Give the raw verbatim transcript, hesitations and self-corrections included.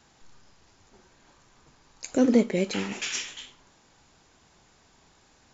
когда пятина